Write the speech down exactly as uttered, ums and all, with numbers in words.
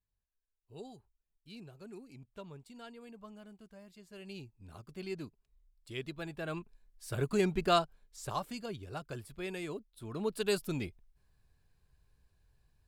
ఓ! ఈ నగను ఇంత మంచి నాణ్యమైన బంగారంతో తయారు చేసారని నాకు తెలియదు. చేతిపనితనం, సరుకు ఎంపిక సాఫీగా ఎలా కలిసిపోయినాయో చూడముచ్చటేస్తుంది.